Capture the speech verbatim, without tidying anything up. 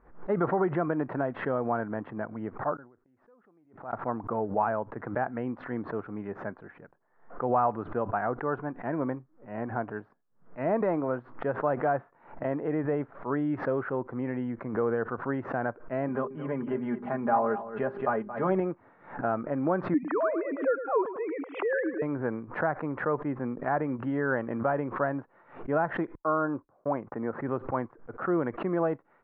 Hey, before we jump into tonight's show, I wanted to mention that we have partnered with the social media platform Go Wild to combat mainstream social media censorship. Go Wild was built by outdoorsmen and women and hunters and anglers just like us, and it is a free social community. You can go there for free sign up, and they'll even give you ten dollars just by joining. Um, and once you things and tracking trophies and adding gear and inviting friends, you'll actually earn points, and you'll see those points accrue and accumulate.